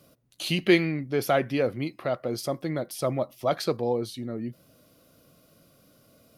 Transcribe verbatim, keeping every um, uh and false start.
keeping this idea of meat prep as something that's somewhat flexible is, you know, you